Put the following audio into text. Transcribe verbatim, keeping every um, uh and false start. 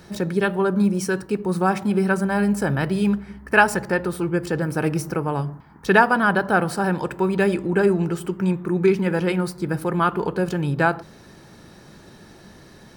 přebírat volební výsledky po zvláštní vyhrazené lince médiím, která se k této službě předem zaregistrovala. Předávaná data rozsahem odpovídají údajům dostupným průběžně veřejnosti ve formátu otevřených dat,